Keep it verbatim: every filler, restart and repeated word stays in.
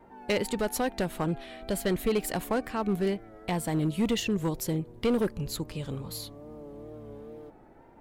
Er ist überzeugt davon, dass wenn Felix Erfolg haben will, er seinen jüdischen Wurzeln den Rücken zukehren muss.